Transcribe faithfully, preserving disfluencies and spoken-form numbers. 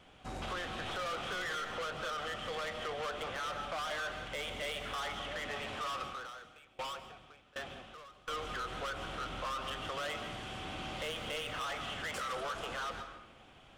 Please pursue to your request out of Mutual Lake to a working house fire, eight eight High Street in East Rutherford. I repeat, Wellington Police Engine two oh two, your request is to respond Mutual Lake, eight eight High Street on a working house.